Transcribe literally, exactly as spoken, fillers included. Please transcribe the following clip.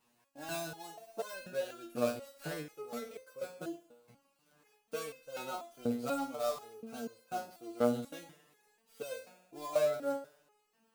And one third bit of advice, pay for the right equipment. Don't turn up to an exam without any pens, pencils or anything. So, what I